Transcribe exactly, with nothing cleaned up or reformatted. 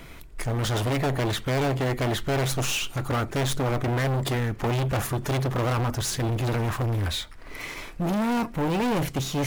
Καλώς σας βρήκα, καλησπέρα και καλησπέρα στους ακροατές του αγαπημένου και πολύπαθου τρίτου προγράμματος της ελληνικής ραδιοφωνίας. Μια πολύ ευτυχής